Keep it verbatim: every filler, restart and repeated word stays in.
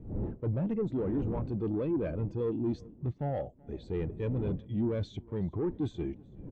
But Madigan's lawyers want to delay that until at least the fall. They say an imminent U S Supreme Court decision